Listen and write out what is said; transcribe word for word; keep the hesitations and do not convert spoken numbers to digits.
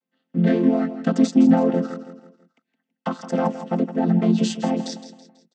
Nee hoor, dat is niet nodig. Achteraf had ik wel een beetje spijt.